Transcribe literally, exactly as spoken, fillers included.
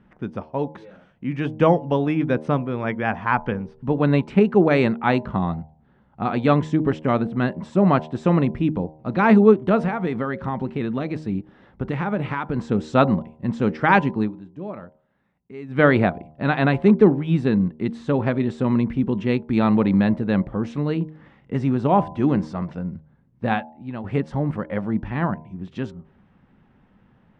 it's a hoax. Yeah. You just don't believe that something like that happens. But when they take away an icon, uh, a young superstar that's meant so much to so many people, a guy who does have a very complicated legacy, but to have it happen so suddenly and so tragically with his daughter, it's very heavy. And, and I think the reason it's so heavy to so many people, Jake, beyond what he meant to them personally, is he was off doing something that, you know, hits home for every parent. He was just